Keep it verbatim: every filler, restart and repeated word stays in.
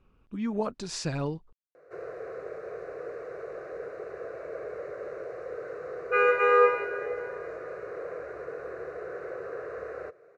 Do you want to sell?